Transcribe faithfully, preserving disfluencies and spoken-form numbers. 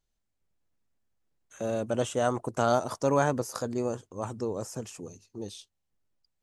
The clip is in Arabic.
آه بلاش يا عم، كنت هختار واحد بس خليه واحده اسهل شويه. ماشي.